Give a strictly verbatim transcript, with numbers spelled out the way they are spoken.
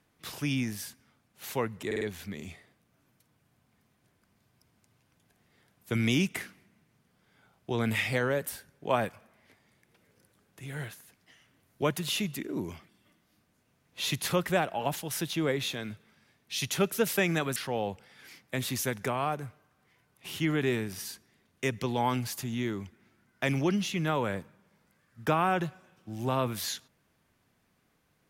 please forgive me. The meek will inherit what? The earth. What did she do? She took that awful situation. She took the thing that was control, and she said, God, here it is. It belongs to you. And wouldn't you know it, God loves